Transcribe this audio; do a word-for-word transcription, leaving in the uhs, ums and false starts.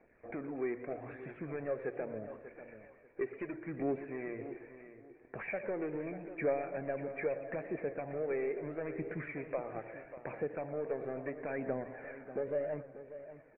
te louer, pour se souvenir de cet amour. Et ce qui est le plus beau, c'est pour chacun de nous, tu as un amour, tu as placé cet amour et nous avons été touchés par, par cet amour dans un détail, dans, dans un, un